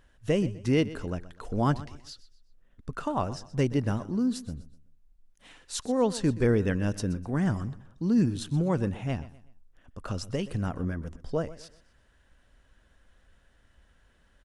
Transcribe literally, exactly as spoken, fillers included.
They did collect quantities, because they did not lose them. Squirrels who bury their nuts in the ground lose more than half, because they cannot remember the place.